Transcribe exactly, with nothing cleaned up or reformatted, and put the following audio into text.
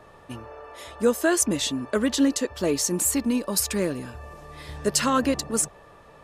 Your first mission originally took place in Sydney, Australia. The target was